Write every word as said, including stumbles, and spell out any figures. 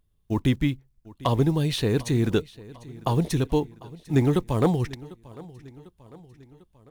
O T P അവനുമായി share ചെയ്യരുത്. അവൻ ചിലപ്പോ നിങ്ങളുടെ പണം മോഷ്ടി